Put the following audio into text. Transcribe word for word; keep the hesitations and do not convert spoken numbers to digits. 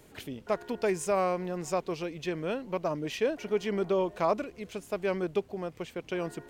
krwi. Tak tutaj w zamian za to, że idziemy, badamy się, przychodzimy do kadr i przedstawiamy dokument poświadczający